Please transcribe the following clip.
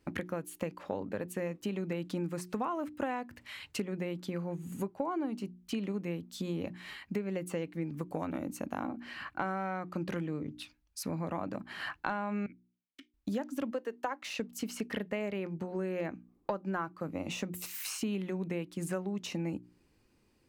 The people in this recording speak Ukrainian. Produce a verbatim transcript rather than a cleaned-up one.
Наприклад, стейкхолдери – це ті люди, які інвестували в проект, ті люди, які його виконують, і ті люди, які дивляться, як він виконується, да? Контролюють свого роду. Як зробити так, щоб ці всі критерії були однакові, щоб всі люди, які залучені